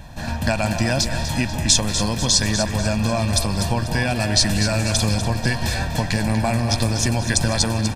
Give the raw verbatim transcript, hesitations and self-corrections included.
Garantías y, y sobre todo pues seguir apoyando a nuestro deporte, a la visibilidad de nuestro deporte, porque nosotros decimos que este va a ser un